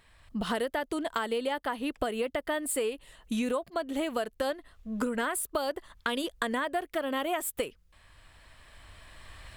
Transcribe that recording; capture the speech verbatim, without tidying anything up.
भारतातून आलेल्या काही पर्यटकांचे युरोपमधले वर्तन घृणास्पद आणि अनादर करणारे असते.